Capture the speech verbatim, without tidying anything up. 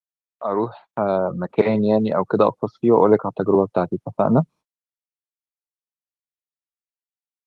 أروح آه، مكان يعني أو كده أغطس فيه وأقول لك على التجربة بتاعتي، اتفقنا؟